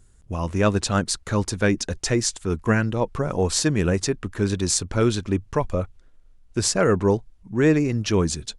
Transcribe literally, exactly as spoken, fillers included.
while the other types cultivate a taste for grand opera or simulate it because it is supposedly proper, the cerebral really enjoys it.